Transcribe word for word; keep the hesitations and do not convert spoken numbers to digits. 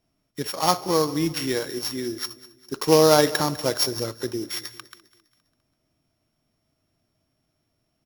If aqua regia is used, the chloride complexes are produced.